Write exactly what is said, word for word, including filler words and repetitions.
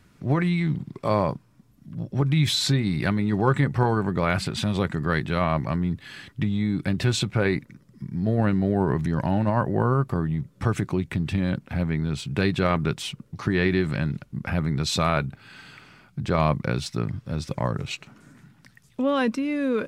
what do you uh, what do you see? I mean, you're working at Pearl River Glass. It sounds like a great job. I mean, do you anticipate more and more of your own artwork, or are you perfectly content having this day job that's creative and having the side job as the as the artist? Well, I do